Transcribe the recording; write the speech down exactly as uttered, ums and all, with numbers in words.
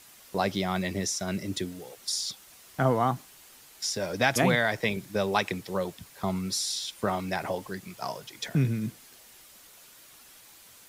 Lycaon and his son into wolves. Oh, wow. So that's Dang. where I think the lycanthrope comes from, that whole Greek mythology term. Mm-hmm.